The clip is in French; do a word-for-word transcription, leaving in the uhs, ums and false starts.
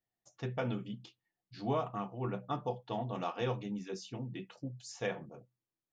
Stepanović joua un rôle important dans la réorganisation des troupes serbes.